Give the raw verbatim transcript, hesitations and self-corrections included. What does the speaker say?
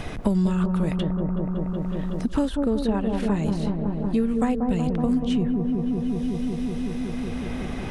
Oh, Margaret, the post goes out at five. You'll write by it, won't you?